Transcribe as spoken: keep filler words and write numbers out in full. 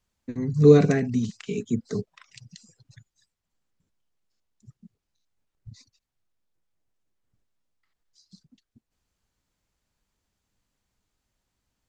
luar tadi kayak gitu.